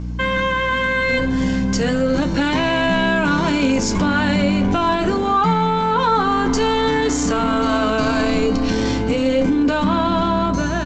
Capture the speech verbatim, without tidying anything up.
Till a pair I spied by the waterside in the